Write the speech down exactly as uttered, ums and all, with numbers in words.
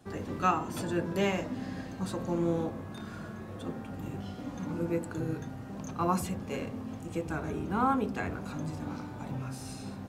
たりとかするんで、まあ、そこもちょっとねなるべく合わせていけたらいいなみたいな感じではあります。